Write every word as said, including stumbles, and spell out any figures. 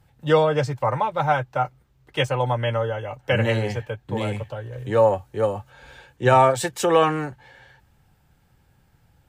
Joo, ja sitten varmaan vähän, että kesälomamenoja ja perheelliset, niin, että tuleeko niin. tai ei. Joo, joo. Ja sitten sulla on